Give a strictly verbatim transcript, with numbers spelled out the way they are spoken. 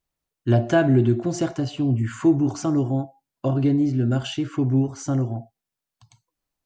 La table de concertation du Faubourg Saint-Laurent organise le marché Faubourg Saint-Laurent.